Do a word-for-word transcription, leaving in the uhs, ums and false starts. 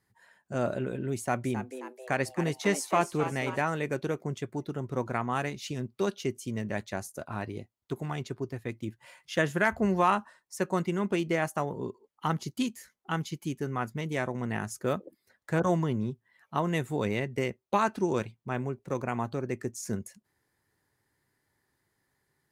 lui Sabin, Sabin care spune care ce spune sfaturi ce ne-ai da în legătură cu începutul în programare și în tot ce ține de această arie. Tu cum ai început efectiv? Și aș vrea cumva să continuăm pe ideea asta. Am citit, am citit în mass media românească că românii au nevoie de patru ori mai mult programatori decât sunt.